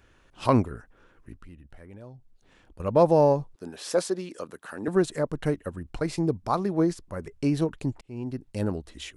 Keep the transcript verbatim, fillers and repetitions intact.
Hunger, repeated Paganel. But above all, the necessity of the carnivorous appetite of replacing the bodily waste by the azote contained in animal tissue.